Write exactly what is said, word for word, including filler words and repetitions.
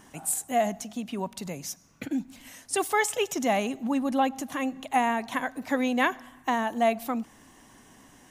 Uh, to keep you up to date. So firstly today, we would like to thank uh, Car- Karina uh, Legg from